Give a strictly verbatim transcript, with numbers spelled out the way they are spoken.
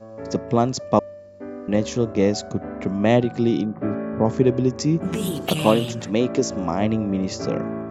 The plant's power natural gas could dramatically increase profitability, according to Jamaica's mining minister.